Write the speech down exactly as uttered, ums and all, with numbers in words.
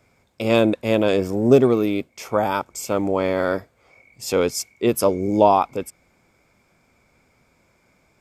and Anna is literally trapped somewhere. So it's it's a lot that's